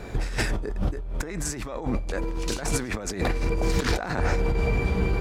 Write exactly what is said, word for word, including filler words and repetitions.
Drehen Sie sich mal um. Lassen Sie mich mal sehen. Da.